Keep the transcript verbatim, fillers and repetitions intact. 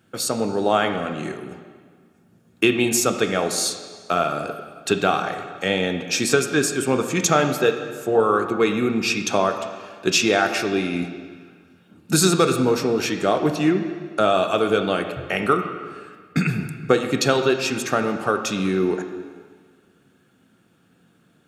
of someone relying on you, it means something else uh, to die. And she says this is one of the few times that, for the way you and she talked, that she actually, this is about as emotional as she got with you, uh, other than like anger. But you could tell that she was trying to impart to you